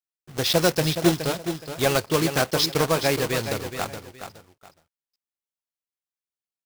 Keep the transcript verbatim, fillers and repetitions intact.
deixar de tenir culte i en l'actualitat es troba gairebé enderrocat.